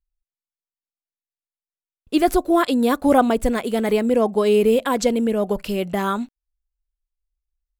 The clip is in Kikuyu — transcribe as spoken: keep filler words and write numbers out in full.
Ithatu kwa inya kura maita na igana ria mirongo iri anja ni mirongo kenda.